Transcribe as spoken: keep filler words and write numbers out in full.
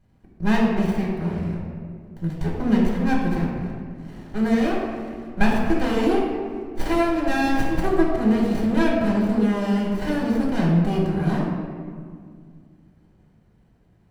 말 비슷할 거예요. 조금만 참아보자고요. 오늘 마스크데이 사연이나 신청곡 보내주시면 방송에 사연이 소개 안 되고요.